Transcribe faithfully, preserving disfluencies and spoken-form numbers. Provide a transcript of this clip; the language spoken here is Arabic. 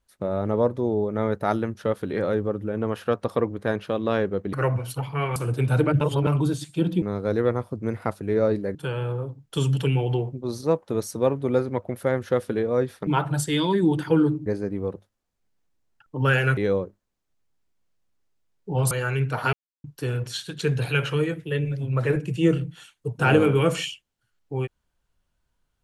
فانا برضو ناوي اتعلم شويه في الاي اي برضو، لان مشروع التخرج بتاعي ان شاء الله هيبقى بال... يا رب. بصراحه سنتين انت هتبقى انت مسؤول عن جزء السكيورتي، انا غالبا هاخد منحه في الاي اي. تظبط الموضوع. بالظبط، بس برضو لازم اكون فاهم شويه في الاي اي. معاك ناس اي اي وتحاولوا. فالاجازه دي برضو والله يعني. اي اي. واصل يعني انت حابب ت- تشد حيلك شويه، لان المجالات كتير والتعليم ما اه. بيوقفش.